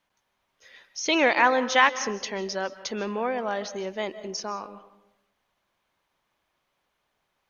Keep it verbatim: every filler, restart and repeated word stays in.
Singer Alan Jackson turns up to memorialize the event in song.